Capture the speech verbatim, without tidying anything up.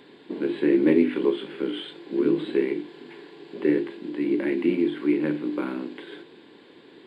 let's say, many philosophers will say that the ideas we have about